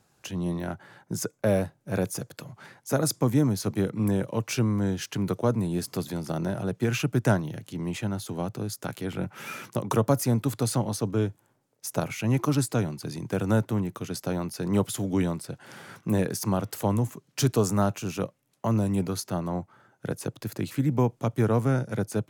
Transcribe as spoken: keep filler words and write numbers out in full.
czynienia z e-receptą. Zaraz powiemy sobie, o czym, z czym dokładnie jest to związane, ale pierwsze pytanie, jakie mi się nasuwa, to jest takie, że no, gro pacjentów to są osoby starsze, nie korzystające z internetu, nie korzystające, nie obsługujące smartfonów. Czy to znaczy, że one nie dostaną recepty w tej chwili, bo papierowe recepty